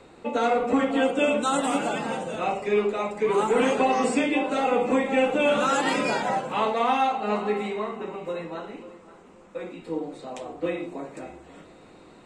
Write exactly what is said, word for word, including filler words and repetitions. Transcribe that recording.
तरफ कत करो कत करो बड़े बाबू से तरफ अल्लाह नजदीक ईमान दमन बने माने अकी थो सवाल दोई क्वेश्चन